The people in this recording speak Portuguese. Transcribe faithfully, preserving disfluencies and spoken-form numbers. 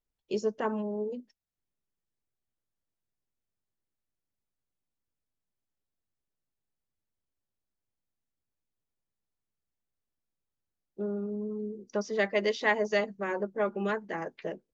Isso tá muito. Hum, então você já quer deixar reservado para alguma data.